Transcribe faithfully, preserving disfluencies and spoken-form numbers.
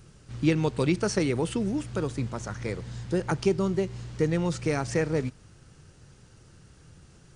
Y el motorista se llevó su bus, pero sin pasajeros. Entonces, aquí es donde tenemos que hacer revisión.